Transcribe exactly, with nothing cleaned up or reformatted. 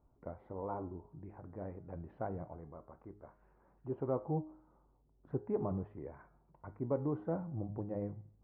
kita selalu dihargai dan disayang oleh Bapa kita. Jadi saudaraku, setiap manusia akibat dosa mempunyai